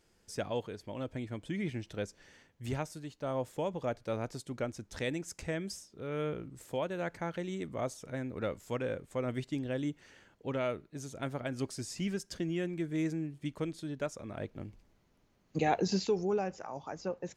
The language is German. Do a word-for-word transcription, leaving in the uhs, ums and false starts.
ist ja auch erstmal unabhängig vom psychischen Stress. Wie hast du dich darauf vorbereitet? Also hattest du ganze Trainingscamps äh, vor der Dakar-Rallye? War es ein, oder vor der vor einer wichtigen Rallye? Oder ist es einfach ein sukzessives Trainieren gewesen? Wie konntest du dir das aneignen? Ja, es ist sowohl als auch. Also es